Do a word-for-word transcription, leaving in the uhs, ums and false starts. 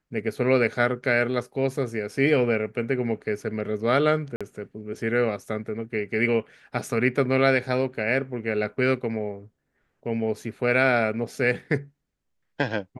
de que suelo dejar caer las cosas y así, o de repente como que se me resbalan, este, pues me sirve bastante, ¿no? Que, que digo, hasta ahorita no la he dejado caer porque la cuido como, como si fuera, no sé,